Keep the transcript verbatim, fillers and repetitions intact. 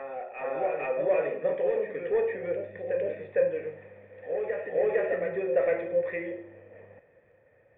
à voir les intentions que toi tu veux pour ton système de jeu. Regarde cette vidéo si t'as pas tout compris.